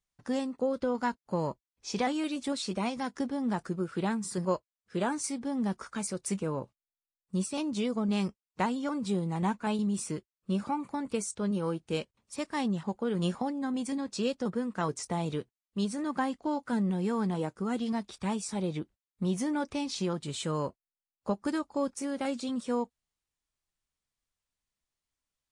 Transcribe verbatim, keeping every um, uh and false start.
学園高等学校、白百合女子大学文学部フランス語、フランス文学科卒業。にせんじゅうごねん、だいよんじゅうななかいミス、日本コンテストにおいて、世界に誇る日本の水の知恵と文化を伝える、水の外交官のような役割が期待される、水の天使を受賞。国土交通大臣表。